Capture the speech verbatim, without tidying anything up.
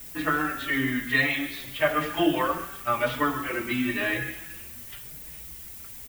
Turn to James chapter four. Um, that's where we're going to be today.